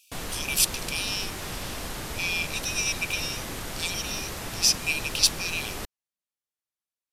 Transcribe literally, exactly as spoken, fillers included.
Χορευτικά ε, ήταν γενικά η ώρα της νεανικής παρέα.